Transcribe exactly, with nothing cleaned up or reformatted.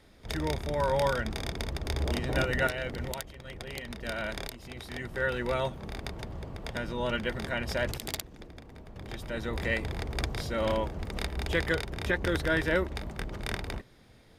two oh four Orin. He's another guy I've been watching lately, and uh, he seems to do fairly well. Has a lot of different kind of sets. Just does okay. So check out, check those guys out.